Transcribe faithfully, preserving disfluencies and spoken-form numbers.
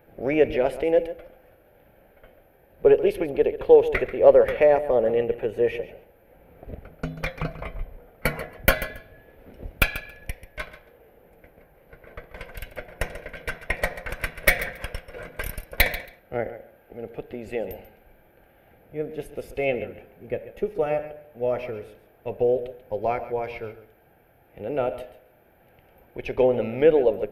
readjusting it, but at least we can get it close to get the other half on and into position. All right, I'm going to put these in. You have just the standard. You got two flat washers, a bolt, a lock washer, and a nut, which will go in the middle of the